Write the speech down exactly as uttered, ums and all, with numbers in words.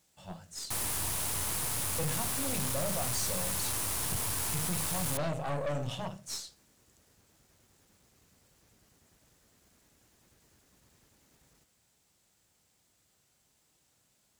hearts. But how can we love ourselves if we can't love our own hearts?